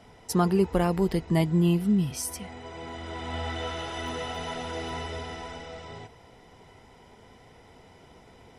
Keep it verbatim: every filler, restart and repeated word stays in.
смогли поработать над ней вместе.